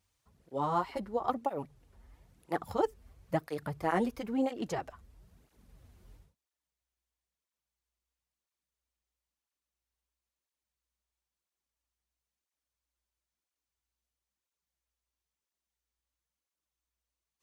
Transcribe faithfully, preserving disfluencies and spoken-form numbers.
واحد وأربعون. نأخذ دقيقتان لتدوين الإجابة.